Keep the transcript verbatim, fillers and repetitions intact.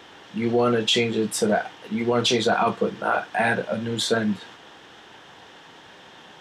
you want to change it to that. You want to change the output, not add a new send.